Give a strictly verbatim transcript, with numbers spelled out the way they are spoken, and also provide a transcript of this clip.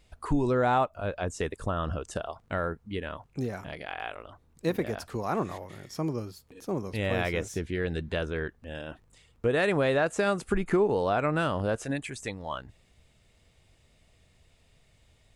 cooler out, I, I'd say the Clown Hotel, or you know, yeah, I, I don't know if it yeah. gets cool. I don't know. Some of those, some of those. Yeah, places. I guess if you're in the desert, yeah. But anyway, that sounds pretty cool. I don't know. That's an interesting one.